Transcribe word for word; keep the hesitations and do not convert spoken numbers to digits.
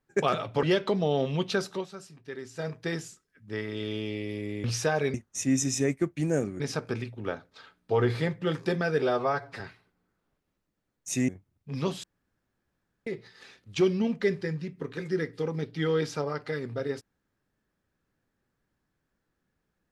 Había como muchas cosas interesantes de pisar en Sí, sí, sí, ¿hay qué opinas, güey? esa película. Por ejemplo, el tema de la vaca. Sí, No sé, yo nunca entendí por qué el director metió esa vaca en varias.